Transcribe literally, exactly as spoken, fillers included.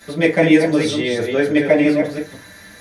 os mecanismos de, os dois mecanismos